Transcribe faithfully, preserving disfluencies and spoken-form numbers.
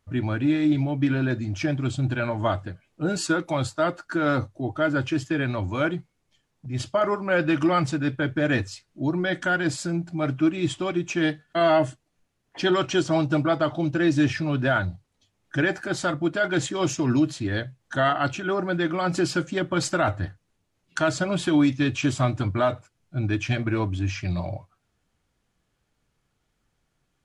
primăriei, imobilele din centru sunt renovate. Însă constat că cu ocazia acestei renovări dispar urmele de gloanțe de pe pereți, urme care sunt mărturii istorice a celor ce s-au întâmplat acum treizeci și unu de ani. Cred că s-ar putea găsi o soluție ca acele urme de gloanțe să fie păstrate, ca să nu se uite ce s-a întâmplat în decembrie optzeci și nouă.